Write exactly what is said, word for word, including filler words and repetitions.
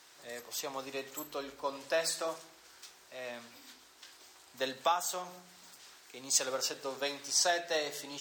eh, possiamo dire tutto il contesto eh, del passo, che inizia al versetto ventisette e finisce